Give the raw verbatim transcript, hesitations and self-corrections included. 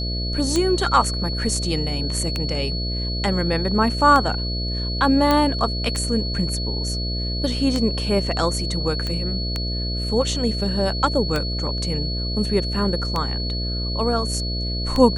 presumed to ask my Christian name the second day, and remembered my father, a man of excellent principles, but he didn't care for Elsie to work for him. Fortunately for her, other work dropped in once we had found a client, or else, poor